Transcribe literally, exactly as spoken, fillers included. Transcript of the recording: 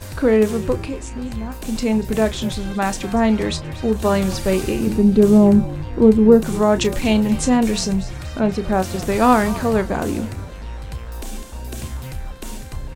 Creative of bookcase need not contain the productions of the master binders. Old volumes by Ibn Derome or the work of Roger Payne and Sanderson, unsurpassed as they are in color value.